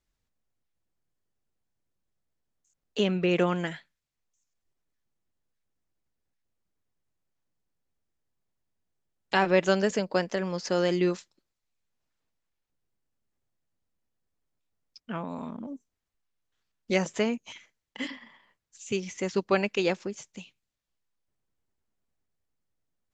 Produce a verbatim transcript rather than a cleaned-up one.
En Verona. A ver, ¿dónde se encuentra el Museo del Louvre? Oh, ya sé. Sí, se supone que ya fuiste.